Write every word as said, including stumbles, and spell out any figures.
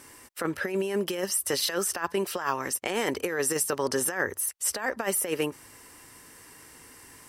From premium gifts to show-stopping flowers and irresistible desserts, start by saving